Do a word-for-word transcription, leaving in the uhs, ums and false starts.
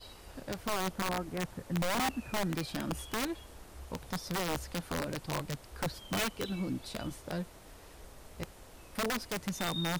företaget Lund hundtjänster och det svenska företaget Kustmarken hundtjänster. Två ska tillsammans